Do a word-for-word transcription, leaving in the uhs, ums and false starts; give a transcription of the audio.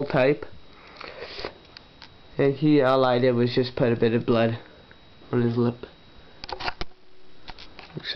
type. And he, all I did was just put a bit of blood on his lip.